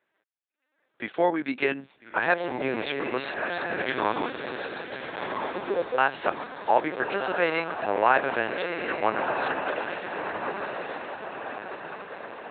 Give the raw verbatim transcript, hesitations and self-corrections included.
Before we begin, I have some news for listeners. Last summer, I'll be participating in a live event in your wonderful city.